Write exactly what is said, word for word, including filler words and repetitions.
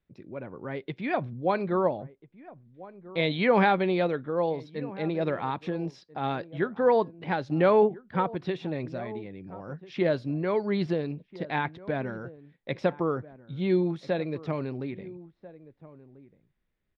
whatever, right? If you have one girl, right? if you have one girl, and you don't have any other girls and any, any other options, uh, your girl options, has no uh, competition has anxiety no anymore. Competition she has no reason she to act no better, except for better, you setting the tone and leading. You setting the tone and leading.